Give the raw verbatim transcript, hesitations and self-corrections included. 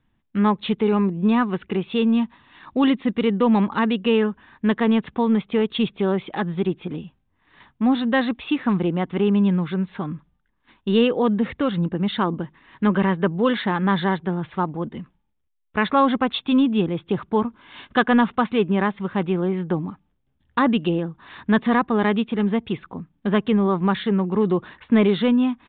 Но к четырем дням в воскресенье улица перед домом Абигейл наконец полностью очистилась от зрителей. Может, даже психам время от времени нужен сон. Ей отдых тоже не помешал бы, но гораздо больше она жаждала свободы. Прошла уже почти неделя с тех пор, как она в последний раз выходила из дома. Абигейл нацарапала родителям записку, закинула в машину груду снаряжения